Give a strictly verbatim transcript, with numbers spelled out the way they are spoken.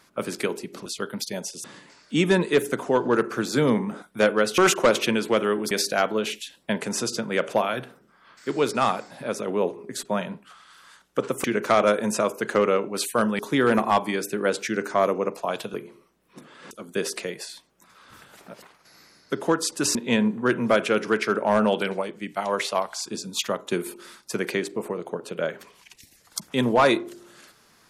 of his guilty plea circumstances. Even if the court were to presume that res- first question is whether it was established and consistently applied, it was not, as I will explain. But the judicata in South Dakota was firmly clear and obvious that res judicata would apply to the of this case. The court's decision, in, written by Judge Richard Arnold in White v. Bowersox, is instructive to the case before the court today. In White,